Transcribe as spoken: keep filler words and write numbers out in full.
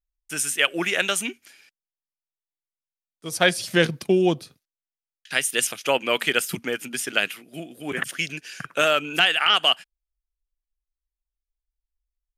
Das ist er Oli Anderson. Das heißt, ich wäre tot. Scheiße, der ist verstorben. Okay, das tut mir jetzt ein bisschen leid. Ru- Ruhe in Frieden. Ähm, nein, aber